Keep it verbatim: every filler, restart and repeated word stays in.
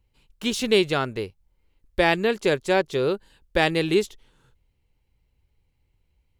किश नेईं जानदे। पैनल चर्चा च पैनलिस्ट